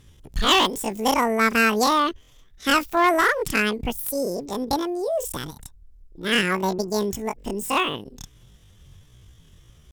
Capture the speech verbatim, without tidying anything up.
The parents of little La Valliere have for a long time perceived and been amused at it. Now they begin to look concerned.